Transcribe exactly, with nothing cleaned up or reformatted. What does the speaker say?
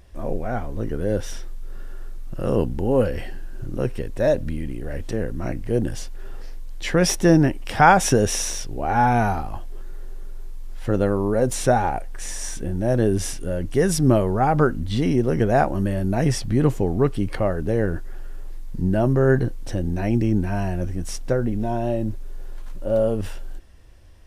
Oh wow, look at this. Oh boy, look at that beauty right there. My goodness. Triston Casas, wow, for the Red Sox. And that is uh, Gizmo Robert G. Look at that one, man. Nice, beautiful rookie card there. Numbered to ninety-nine. I think it's thirty-nine of